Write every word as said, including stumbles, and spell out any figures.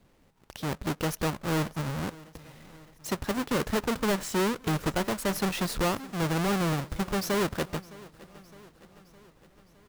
qui est appelé castor oil aroma. Cette pratique est très controversée et il ne faut pas faire ça seul chez soi, mais vraiment un très conseil auprès de personnes.